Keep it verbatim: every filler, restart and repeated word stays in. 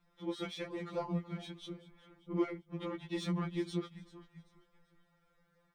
то совсем не к нам относится. Вы потрудитесь обратиться.